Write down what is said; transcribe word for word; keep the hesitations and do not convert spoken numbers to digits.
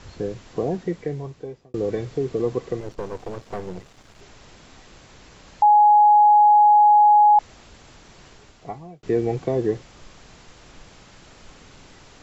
Sí, puedo decir que Monte de San Lorenzo y solo porque me sonó como español. Ah, aquí es Moncayo.